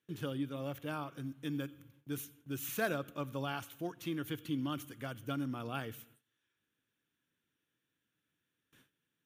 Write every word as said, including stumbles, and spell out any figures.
I can tell you that I left out in, in that this the setup of the last fourteen or fifteen months that God's done in my life.